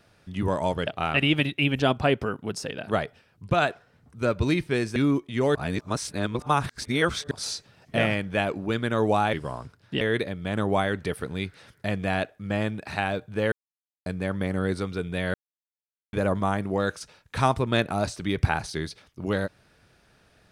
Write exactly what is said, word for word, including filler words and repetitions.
you are already... Yeah. Um, and even even John Piper would say that. Right. But the belief is that you, you're... and that women are wired wrong. Yeah. And men are wired differently. And that men have their... and their mannerisms and their... that our mind works complement us to be a pastors, where